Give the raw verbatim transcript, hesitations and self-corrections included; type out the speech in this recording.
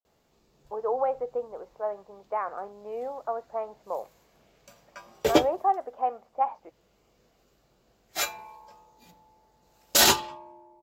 was always the thing that was slowing things down. I knew I was playing small. And I really kind of became obsessed with